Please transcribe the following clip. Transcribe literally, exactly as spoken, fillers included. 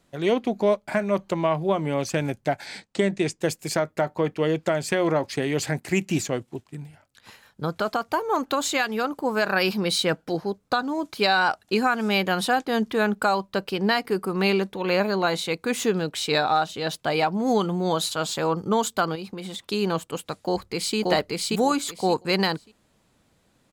Eli joutuuko hän ottamaan huomioon sen, että kenties tästä saattaa koitua jotain seurauksia, jos hän kritisoi Putinia? No tota, tämä on tosiaan jonkun verran ihmisiä puhuttanut ja ihan meidän säätiön työn kauttakin näkyy, kun meille tuli erilaisia kysymyksiä asiasta ja muun muassa se on nostanut ihmisissä kiinnostusta kohti siitä, että voisiko Venäjän